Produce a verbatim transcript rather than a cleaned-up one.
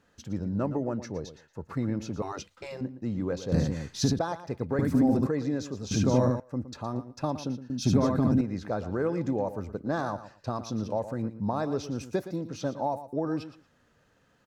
to be the number one choice for premium cigars in the U S A. Sit back, take a break from all the craziness with a cigar from Tom, Thompson Cigar Company. These guys rarely do offers, but now Thompson is offering my listeners fifteen percent off orders